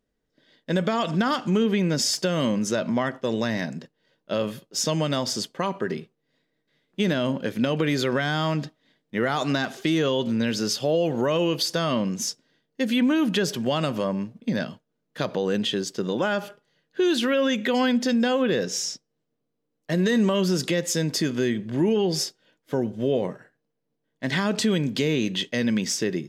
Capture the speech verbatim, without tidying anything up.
and about not moving the stones that mark the land of someone else's property. You know, if nobody's around, you're out in that field and there's this whole row of stones. If you move just one of them, you know, a couple inches to the left, who's really going to notice? And then Moses gets into the rules for war and how to engage enemy cities.